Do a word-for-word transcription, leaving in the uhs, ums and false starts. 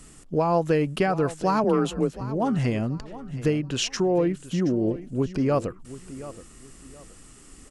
While they gather flowers with one hand, they destroy fuel with the other.